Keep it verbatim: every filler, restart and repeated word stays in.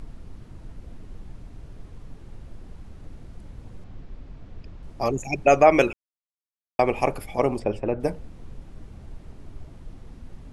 أنا ساعات بقى باعمل باعمل حركة في حوار المسلسلات ده